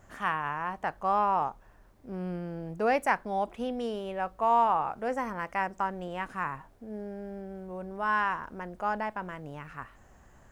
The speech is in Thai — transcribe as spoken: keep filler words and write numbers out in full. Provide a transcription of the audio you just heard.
ค่ะแต่ก็ด้วยจากงบที่มีแล้วก็ด้วยสถานการณ์ตอนนี้ค่ะรุ้นว่ามันก็ได้ประมาณนี้ค่ะ